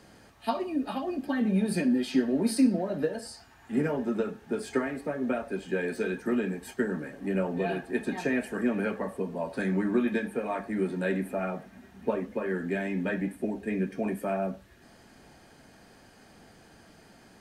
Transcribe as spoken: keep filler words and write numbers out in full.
How do you how do you plan to use him this year? Will we see more of this? You know, the, the, the strange thing about this, Jay, is that it's really an experiment, you know, but yeah. it, it's a yeah. chance for him to help our football team. We really didn't feel like he was an eighty-five play player game, maybe fourteen to twenty-five.